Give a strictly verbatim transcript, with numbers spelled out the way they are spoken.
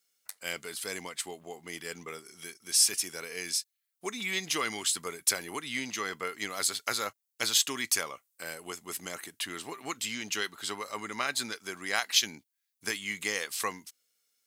uh, but it's very much what, what made Edinburgh the, the city that it is. What do you enjoy most about it, Tanya? What do you enjoy about, you know, as a as a as a storyteller uh, with with Mercat Tours? What what do you enjoy? Because I, w- I would imagine that the reaction that you get from